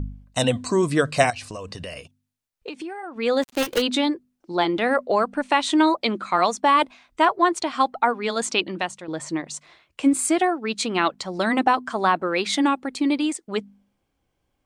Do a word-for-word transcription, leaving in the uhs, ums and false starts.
and improve your cash flow today. If you're a real estate agent, lender, or professional in Carlsbad that wants to help our real estate investor listeners, consider reaching out to learn about collaboration opportunities with